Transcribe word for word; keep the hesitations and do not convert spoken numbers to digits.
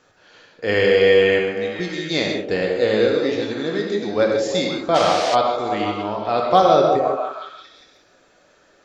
E quindi niente, eh, l'Eurovision duemilaventidue si farà a Torino. Al Pala